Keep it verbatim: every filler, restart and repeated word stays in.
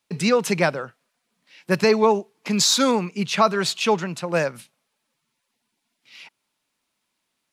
a deal together that they will consume each other's children to live.